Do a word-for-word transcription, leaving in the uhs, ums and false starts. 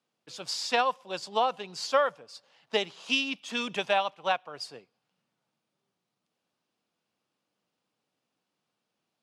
of selfless, loving service that he too developed leprosy.